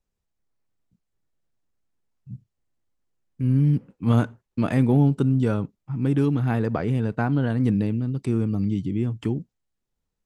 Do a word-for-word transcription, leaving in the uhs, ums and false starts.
Ừ, mà mà em cũng không tin giờ mấy đứa mà hai lẻ bảy hay là tám nó ra nó nhìn em nó nó kêu em làm gì chị biết không chú?